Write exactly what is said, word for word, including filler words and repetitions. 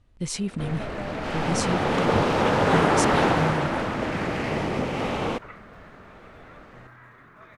This evening, for this evening, I expect more.